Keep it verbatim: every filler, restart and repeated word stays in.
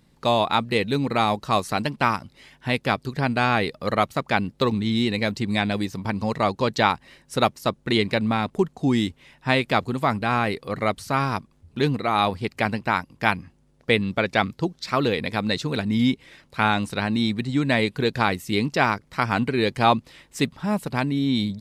ก็อัปเดตเรื่องราวข่าวสารต่างๆให้กับทุกท่านได้รับทราบกันตรงนี้นะครับทีมงานนาวีสัมพันธ์ของเราก็จะสลับสับเปลี่ยนกันมาพูดคุยให้กับคุณผู้ฟังได้รับทราบเรื่องราวเหตุการณ์ต่างๆกันเป็นประจำทุกเช้าเลยนะครับในช่วงเวลานี้ทางสถานีวิทยุในเครือข่ายเสียงจากทหารเรือครับสิบห้าสถานี